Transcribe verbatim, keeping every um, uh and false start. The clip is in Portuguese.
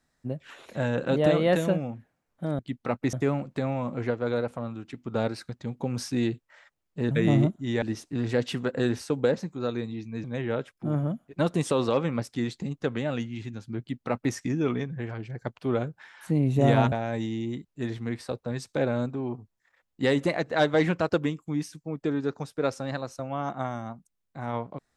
né? É, eu E tenho, aí tenho essa. um Ah, que para P C tem um, tem um, eu já vi a galera falando do tipo da Área cinquenta e um como se ele aham, e eles, eles já tiver, eles soubessem que os alienígenas, né, já, tipo, aham, não tem só os OVNIs, mas que eles têm também alienígenas, meio que para pesquisa ali, né, já, já capturaram. sim, E já. aí eles meio que só estão esperando. E aí, tem- aí vai juntar também com isso, com teoria da conspiração em relação a, a, a-